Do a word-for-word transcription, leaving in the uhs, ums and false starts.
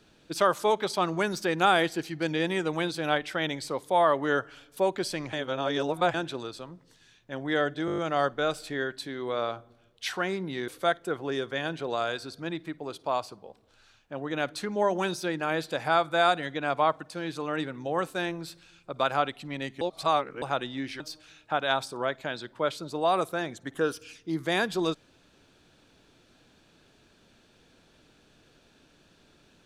It's our focus on Wednesday nights. If you've been to any of the Wednesday night training so far, we're focusing on evangelism, and we are doing our best here to uh, train you effectively evangelize as many people as possible. And we're going to have two more Wednesday nights to have that, and you're going to have opportunities to learn even more things about how to communicate, how, how to use your, how to ask the right kinds of questions, a lot of things, because evangelism